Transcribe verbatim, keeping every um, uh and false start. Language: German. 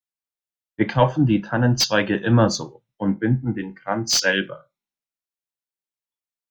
Wir kaufen die Tannenzweige immer so und binden den Kranz selber.